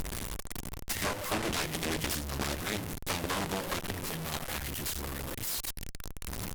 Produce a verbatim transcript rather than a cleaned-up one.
Prototyping images in the library, and mobile OpenVinMod packages were released.